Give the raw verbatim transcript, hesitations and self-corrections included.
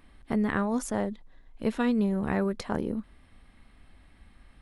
And the owl said, "If I knew, I would tell you."